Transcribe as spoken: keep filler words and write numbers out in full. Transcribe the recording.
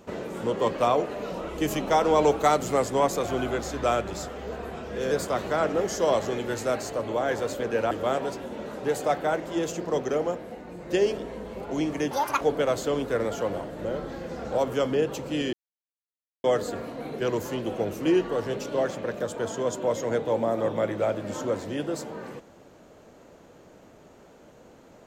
no total, que ficaram alocados nas nossas universidades. É, destacar não só as universidades estaduais, as federais privadas, destacar que este programa tem o ingrediente da cooperação internacional, né? Obviamente que torce pelo fim do conflito, a gente torce para que as pessoas possam retomar a normalidade de suas vidas.